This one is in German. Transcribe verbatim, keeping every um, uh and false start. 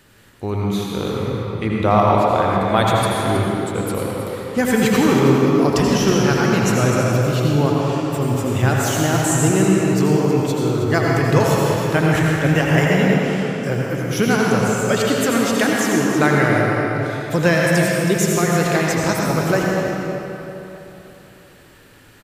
und äh, eben da auch ein Gemeinschaftsgefühl zu erzeugen. Ja, finde ich cool. So eine authentische Herangehensweise, also nicht nur von, von Herzschmerz singen und so und äh, ja, und wenn doch, dann, dann der eigene. Äh, schöner Ansatz. Euch gibt es ja noch nicht ganz so lange. Von daher ist die nächste Frage vielleicht gar nicht so passend, aber vielleicht